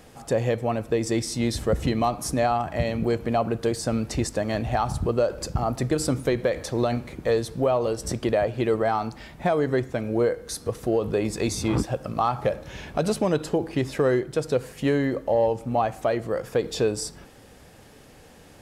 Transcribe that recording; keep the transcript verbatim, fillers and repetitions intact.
to have one of these E C Us for a few months now, and we've been able to do some testing in-house with it um, to give some feedback to Link, as well as to get our head around how everything works before these E C Us hit the market. I just want to talk you through just a few of my favourite features.